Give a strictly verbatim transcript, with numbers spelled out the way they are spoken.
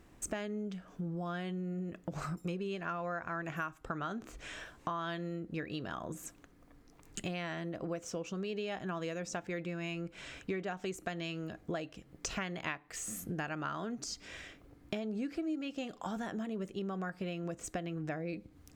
Spend one or maybe an hour, hour and a half per month on your emails. And with social media and all the other stuff you're doing, you're definitely spending like ten x that amount. And you can be making all that money with email marketing with spending very